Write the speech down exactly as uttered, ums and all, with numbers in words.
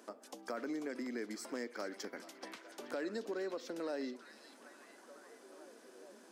കടലിനടിയിലെ വിസ്മയ കാഴ്ചകൾ. കഴിഞ്ഞ കുറേ വർഷങ്ങളായി